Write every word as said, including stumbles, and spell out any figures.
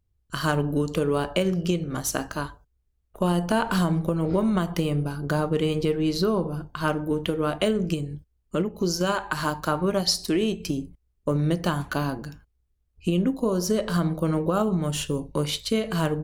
aha ruguuto rwa Elgin Masaka. Kwata aha mukono gw'omumatemba ga burengyerw'izooba aha ruguuto rwa Elgin olukuza aha Kabura Street omu mita nkaaga. Hinduka oze aha mukono gwa bumosho oshike aha